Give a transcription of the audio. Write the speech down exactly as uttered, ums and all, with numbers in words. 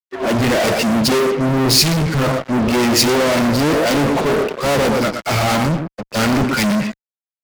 agira ati njye musinka mugenzi wanjye ariko twabaga ahantu hatandukanye